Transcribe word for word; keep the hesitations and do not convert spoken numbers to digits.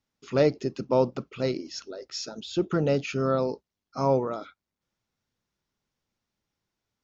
reflected about the place like some supernatural aura.